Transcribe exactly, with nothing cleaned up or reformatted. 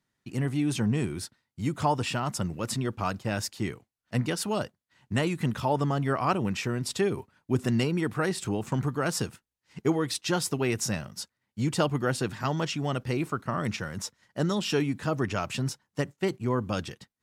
Interviews or news, you call the shots on what's in your podcast queue. And guess what? Now you can call them on your auto insurance too, with the Name Your Price tool from Progressive. It works just the way it sounds. You tell Progressive how much you want to pay for car insurance, and they'll show you coverage options that fit your budget.